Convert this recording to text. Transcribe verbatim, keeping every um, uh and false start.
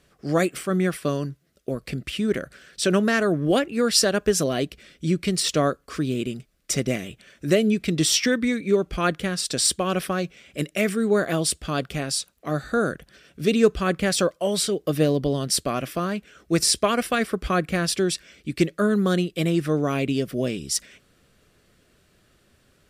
right from your phone or computer. So no matter what your setup is like, you can start creating today. Then you can distribute your podcast to Spotify and everywhere else podcasts are heard. Video podcasts are also available on Spotify. With Spotify for Podcasters, you can earn money in a variety of ways.